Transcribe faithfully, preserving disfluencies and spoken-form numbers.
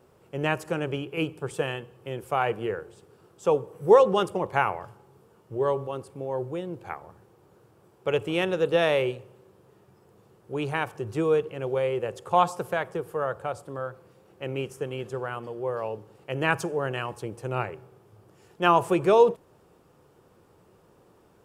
and that's going to be eight percent in five years. So world wants more power. World wants more wind power. But at the end of the day, we have to do it in a way that's cost-effective for our customer and meets the needs around the world, and that's what we're announcing tonight. Now, if we go